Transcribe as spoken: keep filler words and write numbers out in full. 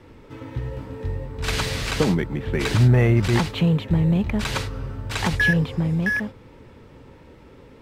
Don't make me say it. Maybe. I've changed my makeup. I've changed my makeup.